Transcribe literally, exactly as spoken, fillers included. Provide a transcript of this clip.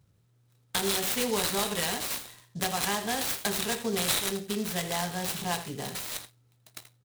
En les seues obres, de vegades es reconeixen pinzellades ràpides.